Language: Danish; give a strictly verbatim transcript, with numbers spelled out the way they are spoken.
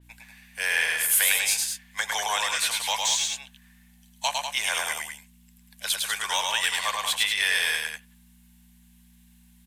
øh, fans, men går du alene som voksen op i Halloween? Altså pynter du op derhjemme, har du måske øh,